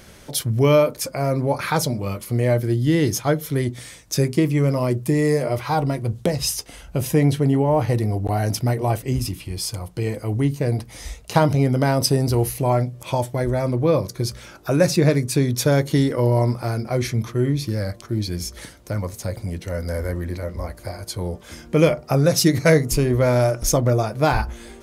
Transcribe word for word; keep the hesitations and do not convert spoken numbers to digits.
what's worked and what hasn't worked for me over the years, hopefully to give you an idea of how to make the best of things when you are heading away and to make life easy for yourself, be it a weekend camping in the mountains or flying halfway around the world. Because unless you're heading to Turkey or on an ocean cruise, yeah, cruises, don't bother taking your drone there, they really don't like that at all. But look, unless you're going to uh, somewhere like that,